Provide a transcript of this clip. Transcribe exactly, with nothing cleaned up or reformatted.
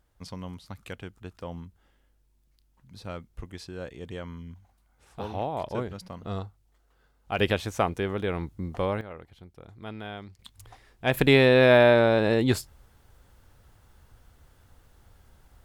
som de snackar typ lite om så här progressiva E D M-folk. Aha, typ oj. Nästan. Ja. ja, det är kanske är sant. Det är väl det de bör göra, kanske inte. Men eh, nej, för det är just